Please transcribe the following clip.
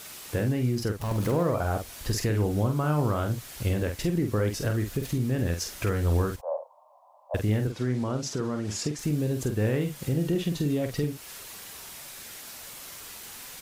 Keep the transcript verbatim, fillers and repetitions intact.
Then they use their Pomodoro app to schedule a one-mile run and activity breaks every fifty minutes during the workday. At the end of three months, they're running sixty minutes a day in addition to the activity.